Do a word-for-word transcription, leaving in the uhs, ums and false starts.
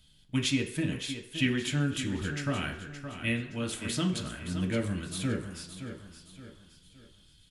When she had finished, she returned to her tribe and was for some time in the government service.